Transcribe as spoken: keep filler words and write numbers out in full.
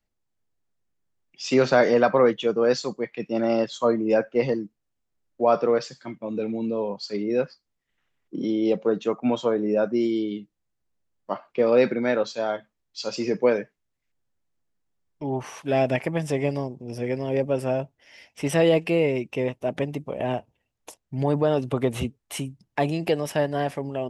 Sí, o sea, él aprovechó todo eso, pues que tiene su habilidad, que es el cuatro veces campeón del mundo seguidas, y aprovechó como su habilidad y bah, quedó de primero, o sea, o sea, sí se puede. Uf, la verdad es que pensé que no, pensé que no había pasado. Sí sabía que, que Verstappen tipo, era muy bueno, porque si, si alguien que no sabe nada de Fórmula